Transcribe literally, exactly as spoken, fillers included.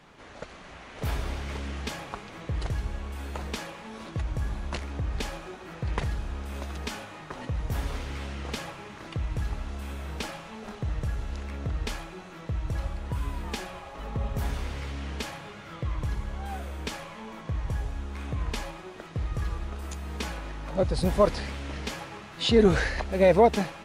Het is een fort Chiru, hij gaat voeten.